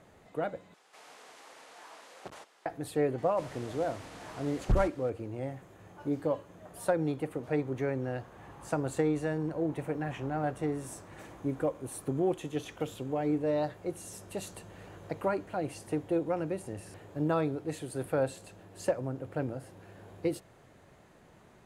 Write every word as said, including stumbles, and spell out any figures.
grab it. Atmosphere of the Barbican as well. I mean, it's great working here. You've got so many different people during the summer season, all different nationalities. You've got the water just across the way there. It's just a great place to do, run a business. And knowing that this was the first settlement of Plymouth, it's